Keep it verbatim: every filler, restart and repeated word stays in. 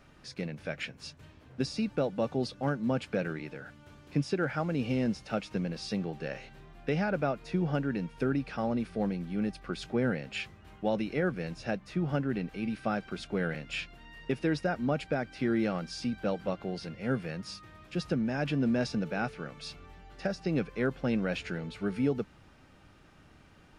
skin infections. The seatbelt buckles aren't much better either. Consider how many hands touch them in a single day. They had about two hundred thirty colony-forming units per square inch, while the air vents had two hundred eighty-five per square inch. If there's that much bacteria on seatbelt buckles and air vents, just imagine the mess in the bathrooms. Testing of airplane restrooms revealed the